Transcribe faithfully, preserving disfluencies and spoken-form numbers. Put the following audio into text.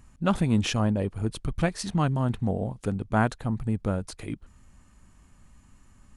Nothing in shy neighbourhoods perplexes my mind more than the bad company birds keep.